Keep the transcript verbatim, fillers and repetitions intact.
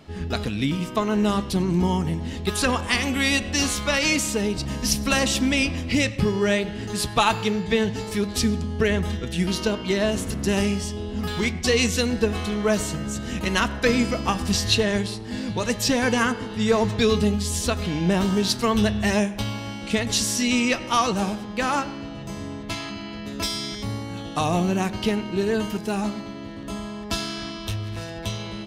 Like a leaf on an autumn morning, get so angry at this space age, this flesh meat hit parade, this bargain bin filled to the brim of used up yesterdays. Weekdays under fluorescence in our favorite office chairs, while they tear down the old buildings, sucking memories from the air. Can't you see all I've got, all that I can't live without?